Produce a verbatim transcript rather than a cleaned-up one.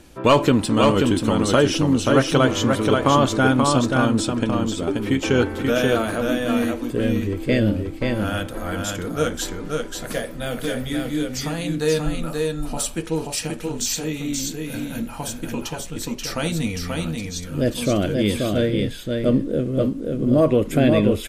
Welcome to Manawatu Conversations, recollections, recollections of the past and past sometimes, and sometimes opinions about the future. Today I have, Today I have with me Buchanan, Buchanan. and I'm Stuart Burks. Stuart Burks. Okay, now Dim, you, you trained in, trained in hospital, hospital, chaplaincy, and, and hospital, hospital training, training in the United States. That's right. Yes, right, yes. Um, um, um, a model of training was